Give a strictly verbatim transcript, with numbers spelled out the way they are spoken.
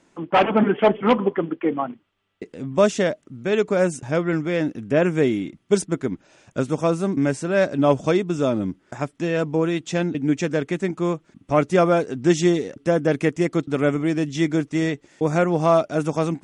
تقریبا لسر سلوک بکم بکیمانی. باشه بلکو از هولن وین دروی پرس بکم از تو خازم مسئله نافخایی بزنم هفته باری چند نوچه درکتن که پارتیا و دژی تا درکتیه که روبری د جی گرتی و هر وها از تو خازم